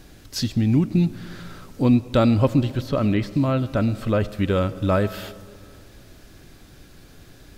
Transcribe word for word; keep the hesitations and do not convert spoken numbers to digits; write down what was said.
zig Minuten und dann hoffentlich bis zu einem nächsten Mal, dann vielleicht wieder live